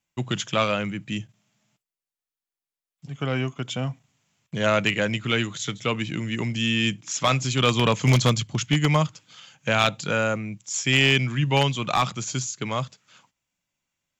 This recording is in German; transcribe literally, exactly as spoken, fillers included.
Jokic, klarer M V P. Nikola Jokic, ja. Ja, Digga, Nikola Jokic hat, glaube ich, irgendwie um die zwanzig oder so oder fünfundzwanzig pro Spiel gemacht. Er hat ähm, zehn Rebounds und acht Assists gemacht.